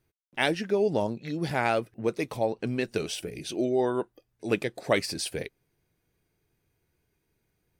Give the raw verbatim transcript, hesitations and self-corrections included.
As you go along, you have what they call a mythos phase, or like a crisis phase.